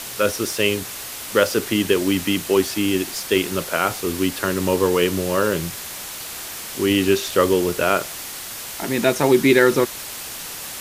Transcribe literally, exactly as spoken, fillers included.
That's the same recipe that we beat Boise State in the past, was we turned them over way more, and we just struggled with that. I mean, that's how we beat Arizona